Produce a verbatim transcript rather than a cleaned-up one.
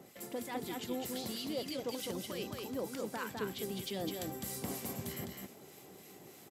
专家指出，十一月六中全会恐有更大政治地震。